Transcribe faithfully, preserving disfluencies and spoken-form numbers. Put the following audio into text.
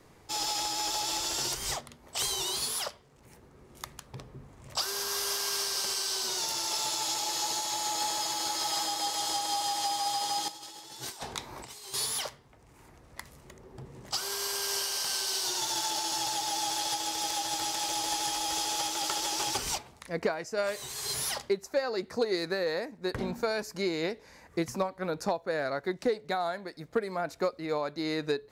Okay, so it's fairly clear there that in first gear it's not going to top out. I could keep going, but you've pretty much got the idea that